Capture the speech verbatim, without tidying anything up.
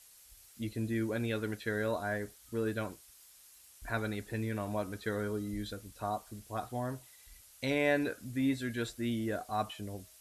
you can do any other material. I really don't have any opinion on what material you use at the top for the platform. And these are just the uh, optional